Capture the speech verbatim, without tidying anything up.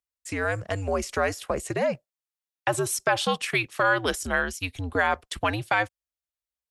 serum and moisturize twice a day. As a special treat for our listeners, you can grab twenty-five